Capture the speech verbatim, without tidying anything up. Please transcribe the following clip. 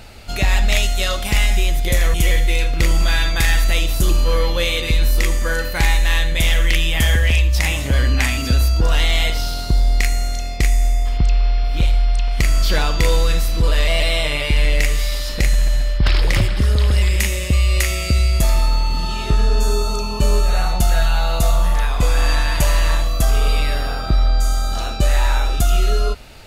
God make your kindest girl here that blew my mind. Stay super wet and super fine. I marry her and change her name to Splash. Yeah, Trouble and Splash. We do it. You don't know how I feel about you.